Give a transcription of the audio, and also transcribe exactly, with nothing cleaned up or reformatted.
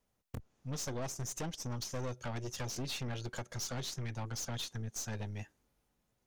Мы согласны с тем, что нам следует проводить различия между краткосрочными и долгосрочными целями.